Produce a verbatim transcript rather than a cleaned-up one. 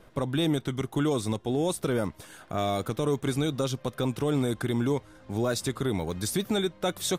проблеме туберкулеза на полуострове, которую признают даже подконтрольные Кремлю власти Крыма. Вот действительно ли так все